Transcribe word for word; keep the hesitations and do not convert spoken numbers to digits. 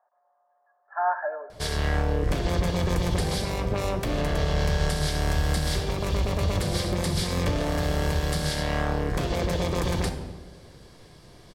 他还有。